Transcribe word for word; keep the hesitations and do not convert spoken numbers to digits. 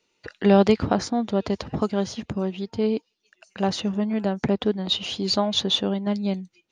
Leur décroissance doit être progressive pour éviter la survenue d'un plateau d'insuffisance sur une alien.